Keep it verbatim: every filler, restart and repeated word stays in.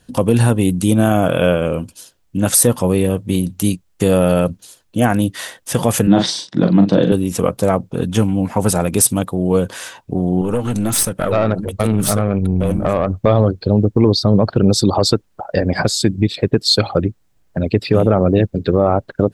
مقابلها بيدينا آه، نفسية قوية، بيديك آه، يعني ثقة في النفس لما انت اوريدي تبقى بتلعب جيم ومحافظ على جسمك و... وراغب نفسك لا انا او مدي كمان انا لنفسك، من فاهم. اه انا فاهم الكلام ده كله، بس انا من اكتر الناس اللي حست يعني حست بيه في حته الصحه دي. انا جيت في بعد العمليه كنت بقى قعدت ثلاث